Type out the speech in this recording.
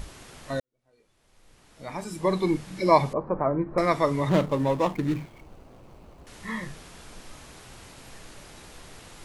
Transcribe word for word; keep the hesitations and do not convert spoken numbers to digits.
أيوة، دي حقيقة. انا حاسس برضو ان انت لو هتقسط على مية سنة فالم... فالموضوع كبير.